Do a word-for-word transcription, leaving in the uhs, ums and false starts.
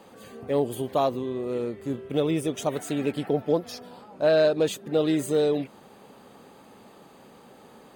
é um resultado uh, que penaliza. Eu gostava de sair daqui com pontos, uh, mas penaliza um